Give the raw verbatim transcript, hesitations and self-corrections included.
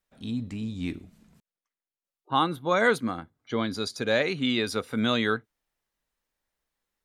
e d u. Hans Boersma joins us today. He is a familiar